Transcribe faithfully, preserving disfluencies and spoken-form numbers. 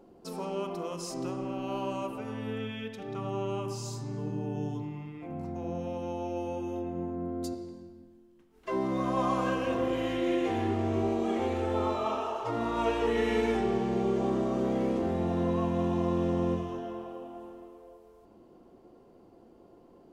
Vaters David, das nun kommt. Halleluja, Halleluja.